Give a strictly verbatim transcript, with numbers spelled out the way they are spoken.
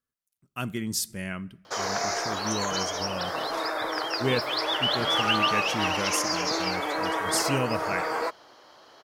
I'm getting spammed, I'm sure you are as well, with people trying to get you invested in it and steal the hype.